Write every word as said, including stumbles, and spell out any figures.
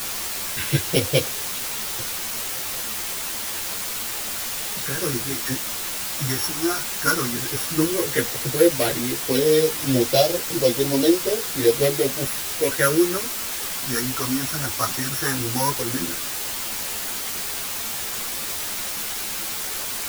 Claro, y, y es una, claro, es un hongo que, que puede variar, puede mutar en cualquier momento y de pronto pues, coge a uno y ahí comienzan a esparcirse en modo colmena.